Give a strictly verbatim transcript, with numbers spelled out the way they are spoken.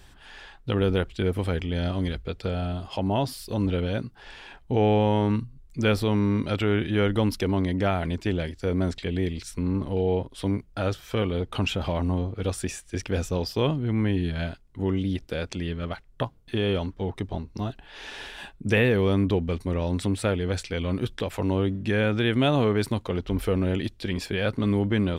Det ble drept i det forferdelige angrepet til Hamas, andre veien. Og det som jeg tror gjør ganske mange gærne i tillegg til den menneskelige lidelsen, og som jeg føler kanskje har noe rasistisk ved seg også, hvor mye, hvor lite et liv er verdt da, i øynene på okkupanten her. Det er jo den dobbeltmoralen som særlig vestlige land utenfor Norge driver med. Det har jo vi snakket litt om før når det gjelder ytringsfrihet, men nå begynner